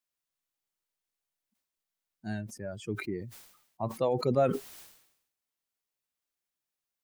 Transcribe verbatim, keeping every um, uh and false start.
Evet ya, çok iyi. Hatta o kadar